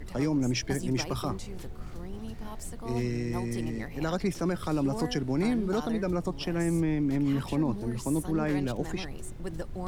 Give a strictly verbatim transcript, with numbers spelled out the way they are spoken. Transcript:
היום למשפחה. אלא רק להסתמך על המלצות של בונים, ולא תמיד המלצות שלהם הן נכונות. הן נכונות אולי לאופי